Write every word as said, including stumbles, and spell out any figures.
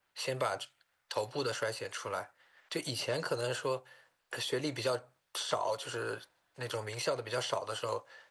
先把头部的衰减出来。就以前可能说学历比较少，就是那种名校的比较少的时候，